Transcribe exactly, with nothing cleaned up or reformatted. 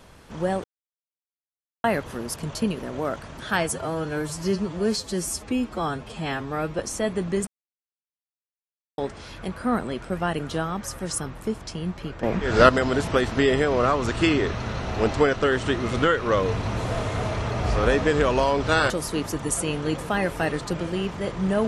Well, fire crews continue their work. High's owners didn't wish to speak on camera, but said the business and currently providing jobs for some fifteen people. I remember this place being here when I was a kid, when twenty-third Street was a dirt road. So they've been here a long time. Sweeps at the scene lead firefighters to believe that no